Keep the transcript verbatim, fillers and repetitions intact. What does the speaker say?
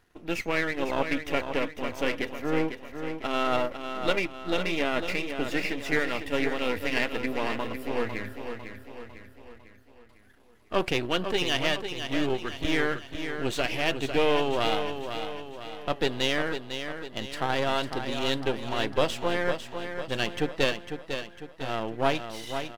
this wiring will all be tucked up once I get through. Uh, let me let me uh, change positions here, and I'll tell you one other thing I have to do while I'm on the floor here. Okay, one thing I had to do over here was I had to go uh, up in there and tie on to the end of my bus wire. Then I took that uh, white